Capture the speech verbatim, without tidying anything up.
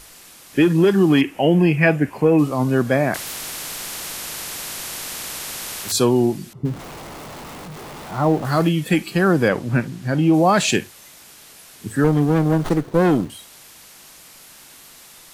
They literally only had the clothes on their back. So, how how do you take care of that? How do you wash it if you're only wearing one set of clothes?